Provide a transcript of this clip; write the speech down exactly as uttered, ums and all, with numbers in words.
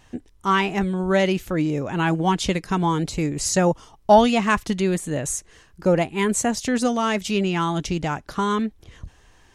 I am ready for you and I want you to come on too. So all you have to do is this. Go to ancestors alive genealogy dot com.